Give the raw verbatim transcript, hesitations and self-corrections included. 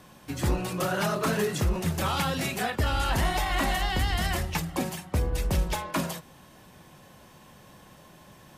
झूम बराबर झूम काली घटा है।